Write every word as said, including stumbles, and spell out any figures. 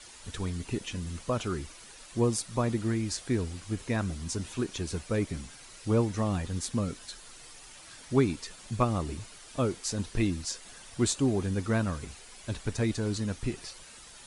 between the kitchen and buttery, was by degrees filled with gammons and flitches of bacon, well dried and smoked. Wheat, barley, oats and peas were stored in the granary, and potatoes in a pit.